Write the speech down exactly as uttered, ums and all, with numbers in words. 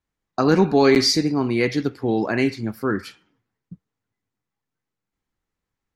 A little boy is sitting on the edge of the pool and eating a fruit.